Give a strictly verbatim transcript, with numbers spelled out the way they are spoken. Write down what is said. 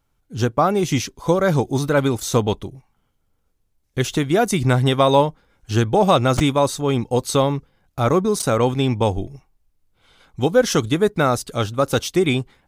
že Pán Ježiš chorého uzdravil v sobotu. Ešte viac ich nahnevalo, že Boha nazýval svojím otcom a robil sa rovným Bohu. Vo veršoch devätnásť až dvadsaťštyri